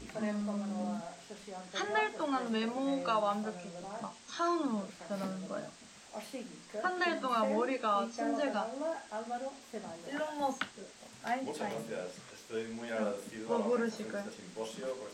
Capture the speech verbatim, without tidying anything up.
한 달 동안 외모가 완벽해졌다. 차은우 변하는 거예요. 한 달 동안 머리가 천재가 일론 머스크, 아인슈타인 뭐 고르실까요?